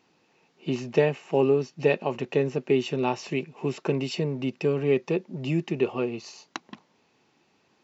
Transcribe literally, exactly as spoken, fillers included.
his death follows that of the cancer patient last week whose condition deteriorated due to the haze